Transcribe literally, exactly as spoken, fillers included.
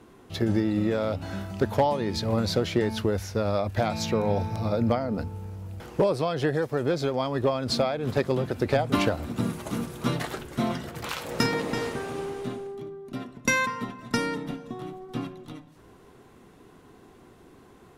To the, uh, the qualities one associates with uh, a pastoral uh, environment. Well, as long as you're here for a visit, why don't we go on inside and take a look at the cabinet shop.